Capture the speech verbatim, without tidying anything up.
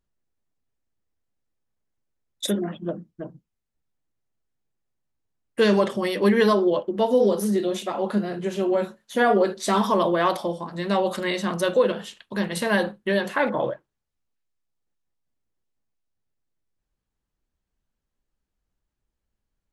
是的，是的，是的。对，我同意，我就觉得我，包括我自己都是吧。我可能就是我，虽然我想好了我要投黄金，但我可能也想再过一段时间。我感觉现在有点太高位了。